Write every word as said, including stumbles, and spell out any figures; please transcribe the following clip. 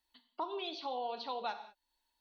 ต้องมีโชว์โชว์แบบ